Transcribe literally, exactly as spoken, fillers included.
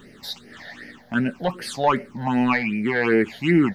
And it looks like my uh, huge